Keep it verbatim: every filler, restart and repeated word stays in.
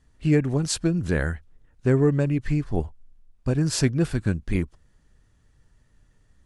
He had once been there. There were many people, but insignificant people.